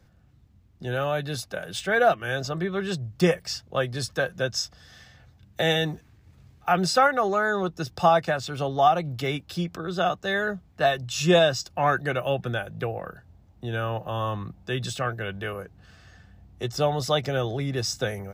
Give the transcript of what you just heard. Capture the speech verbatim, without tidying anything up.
You know, I just, uh, straight up, man, some people are just dicks. Like, just that, that's, and I'm starting to learn with this podcast, there's a lot of gatekeepers out there that just aren't going to open that door. You know, um, they just aren't going to do it. It's almost like an elitist thing.